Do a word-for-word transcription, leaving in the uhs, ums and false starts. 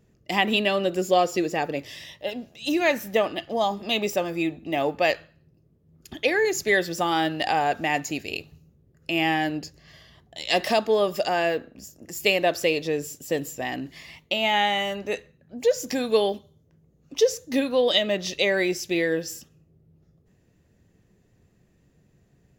had he known that this lawsuit was happening. You guys don't know, well, maybe some of you know, but Aries Spears was on uh, Mad T V, and a couple of uh, stand-up stages since then. And just Google, just Google image Aries Spears.